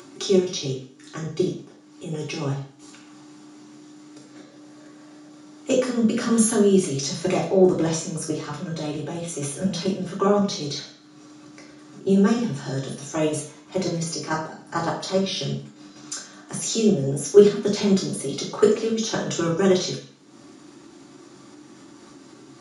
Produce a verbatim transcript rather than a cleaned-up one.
purity and deep inner joy. It can become so easy to forget all the blessings we have on a daily basis and take them for granted. You may have heard of the phrase hedonistic ab- adaptation. As humans, we have the tendency to quickly return to a relative